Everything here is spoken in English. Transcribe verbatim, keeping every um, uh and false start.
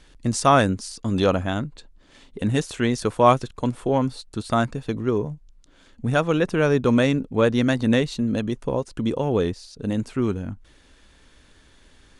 In science, on the other hand, in history so far as it conforms to scientific rule, we have a literary domain where the imagination may be thought to be always an intruder.